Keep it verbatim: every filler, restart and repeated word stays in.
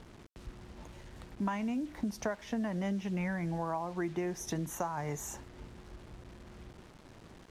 Mining, construction, and engineering were all reduced in size.